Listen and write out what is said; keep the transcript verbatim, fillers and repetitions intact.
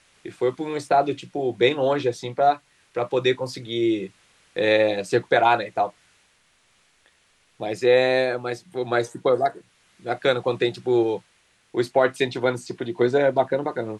E foi para um estado, tipo, bem longe, assim, para para poder conseguir é, se recuperar, né, e tal. Mas é... Mas, mas tipo, é bacana quando tem, tipo, o esporte incentivando esse tipo de coisa. É bacana, bacana.